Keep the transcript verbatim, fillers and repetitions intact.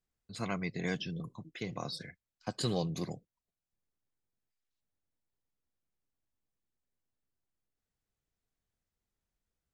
그 사람이 내려주는 커피의 맛을 같은 원두로.